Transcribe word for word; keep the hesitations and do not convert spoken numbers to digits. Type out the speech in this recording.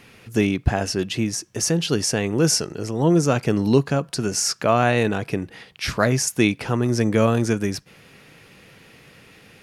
the passage, he's essentially saying, listen, as long as I can look up to the sky and I can trace the comings and goings of these